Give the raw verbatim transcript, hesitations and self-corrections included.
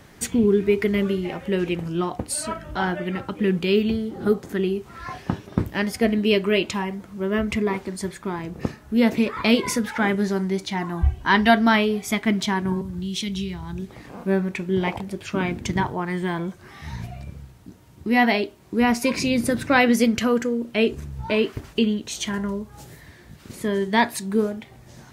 School, we're gonna be uploading lots. Uh, we're gonna upload daily, hopefully, and it's gonna be a great time. Remember to like and subscribe. We have hit eight subscribers on this channel and on my second channel, Nisha Jian. Remember to like and subscribe to that one as well. We have eight. We have sixteen subscribers in total. Eight, eight in each channel. So that's good.